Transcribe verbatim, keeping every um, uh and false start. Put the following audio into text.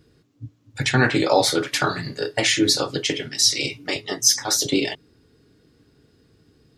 Paternity also determined the issues of legitimacy, maintenance, custody and